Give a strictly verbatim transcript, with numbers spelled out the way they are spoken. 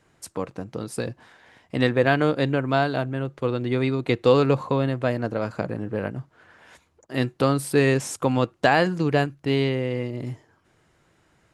transporta. Entonces, en el verano es normal, al menos por donde yo vivo, que todos los jóvenes vayan a trabajar en el verano. Entonces, como tal, durante